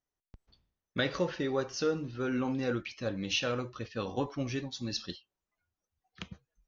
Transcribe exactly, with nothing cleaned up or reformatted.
Mycroft et Watson veulent l'emmener à l'hôpital, mais Sherlock préfère replonger dans son esprit.